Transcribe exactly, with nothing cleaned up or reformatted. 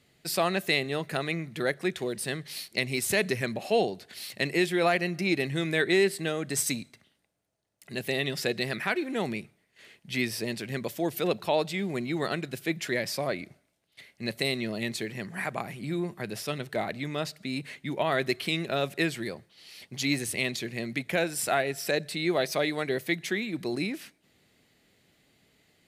saw Nathanael coming directly towards him, and he said to him, "Behold, an Israelite indeed, in whom there is no deceit." Nathanael said to him, "How do you know me?" Jesus answered him, "Before Philip called you, when you were under the fig tree, I saw you." And Nathanael answered him, "Rabbi, you are the Son of God. You must be, you are the King of Israel." And Jesus answered him, "Because I said to you, I saw you under a fig tree, you believe?"